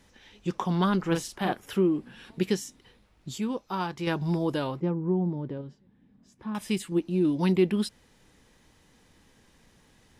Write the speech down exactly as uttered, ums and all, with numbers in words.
You command respect through, because you are their model, their role models. Starts it with you. When they do